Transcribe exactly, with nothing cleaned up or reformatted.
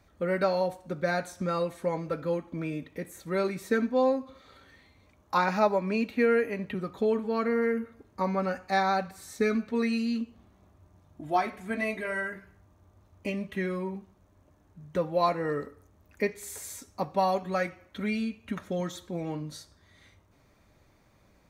rid of the bad smell from the goat meat. It's really simple. I have a meat here into the cold water. I'm gonna add simply white vinegar into the water. It's about like three to four spoons.